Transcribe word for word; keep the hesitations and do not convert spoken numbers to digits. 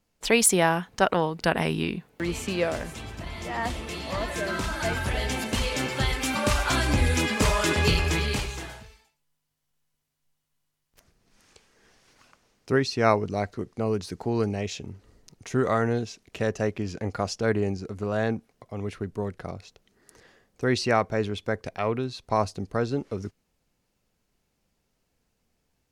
three c r dot org dot a u. three C R. Yeah, awesome. Thanks. three C R would like to acknowledge the Kulin Nation, true owners, caretakers and custodians of the land on which we broadcast. three C R pays respect to elders, past and present, of the